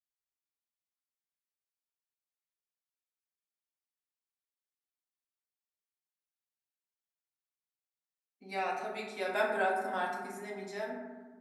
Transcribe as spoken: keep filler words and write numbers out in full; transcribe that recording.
Ya tabii ki ya ben bıraktım artık izlemeyeceğim.